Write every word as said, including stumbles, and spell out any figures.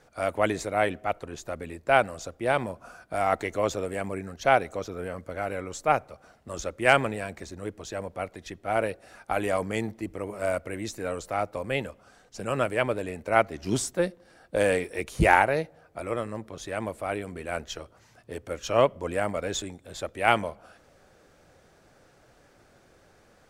uh, quale sarà il patto di stabilità, non sappiamo uh, a che cosa dobbiamo rinunciare, cosa dobbiamo pagare allo Stato, non sappiamo neanche se noi possiamo partecipare agli aumenti pro, uh, previsti dallo Stato o meno. Se non abbiamo delle entrate giuste eh, e chiare, allora non possiamo fare un bilancio e perciò vogliamo adesso, in, sappiamo